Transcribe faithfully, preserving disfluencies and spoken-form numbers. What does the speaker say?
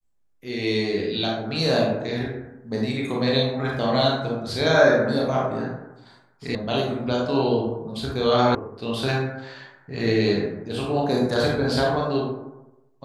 eh, la comida, lo que es venir y comer en un restaurante, aunque sea de comida rápida, eh, normal que un plato no se te va a... Entonces, eh, eso como que te hace pensar cuando,